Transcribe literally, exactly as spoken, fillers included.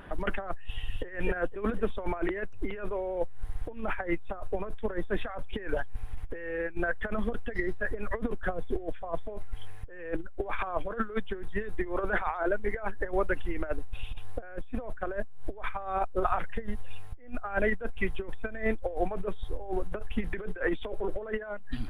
marka in dawladda Soomaaliyeed iyadoo u naxaysa una turaysa shacabkeeda in kana hortagaysa in cudurkaasi uu faafo waxa hore loo joojiyay dawladaha caalamiga ah ee waddanka yimaada sidoo kale waxa la arkay in aanay dadkii joogsanayn oo ummadda dadkii dibadda ay soo qulqulayaan